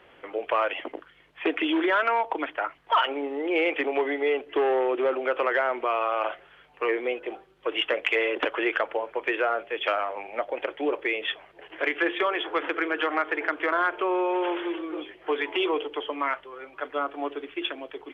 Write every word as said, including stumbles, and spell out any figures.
Buon pari. Senti, Giuliano come sta? Ma niente, in un movimento dove ha allungato la gamba, probabilmente un po' di stanchezza, così il campo un po' pesante, c'ha una contrattura penso. Riflessioni su queste prime giornate di campionato? Positivo tutto sommato, è un campionato molto difficile, molto equilibrato.